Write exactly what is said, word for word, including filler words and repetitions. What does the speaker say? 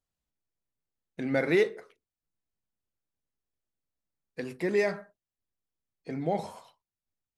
المريء، الكلية، المخ،